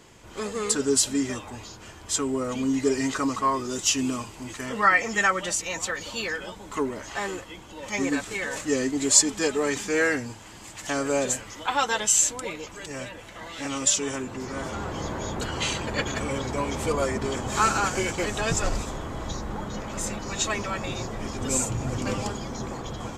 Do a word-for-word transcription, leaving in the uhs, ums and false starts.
mm-hmm. to this vehicle. So uh, when you get an incoming call, it lets you know, okay? Right, and then I would just answer it here. Correct. And hang you it up can, here. Yeah, you can just sit that right there and have that. Just, oh, that is sweet. Yeah, and I'll show you how to do that. uh, don't even feel like you do it. Uh-uh, it doesn't. Let's see, which lane do I need? This, the middle one.